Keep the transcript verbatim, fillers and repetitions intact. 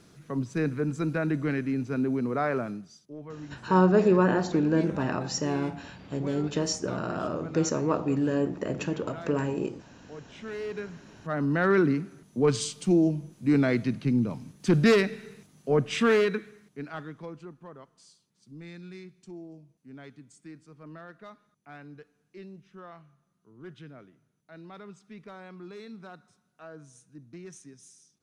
from Saint Vincent and the Grenadines and the Windward Islands. However, he wants us to learn by ourselves and then just uh, based on what we learned and try to apply it. Our trade primarily was to the United Kingdom. Today, our trade in agricultural products is mainly to the United States of America and intra-regionally. And Madam Speaker, I am laying that as the basis